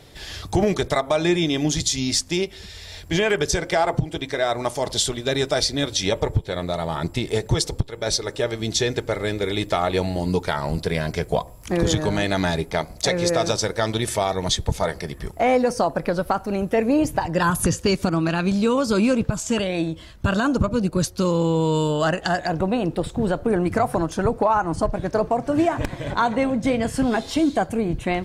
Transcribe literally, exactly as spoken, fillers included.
Comunque tra ballerini e musicisti bisognerebbe cercare appunto di creare una forte solidarietà e sinergia per poter andare avanti, e questa potrebbe essere la chiave vincente per rendere l'Italia un mondo country anche qua, è così come in America. C'è chi sta già cercando di farlo, ma si può fare anche di più. Eh lo so, perché ho già fatto un'intervista, grazie Stefano, meraviglioso. Io ripasserei parlando proprio di questo ar argomento, scusa, poi il microfono ce l'ho qua, non so perché te lo porto via, ad Eugenia. Sono una centatrice